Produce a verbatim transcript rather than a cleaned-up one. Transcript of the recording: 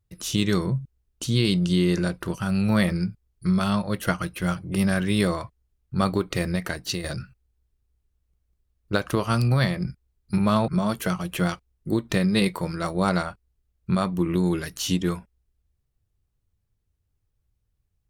Cido tye i dye latuk angwen ma ocwak ocwak gin aryo ma gutene kacel. Latuk angwen ma ocwak ocwak gutene i kom lawala ma bulu lacido.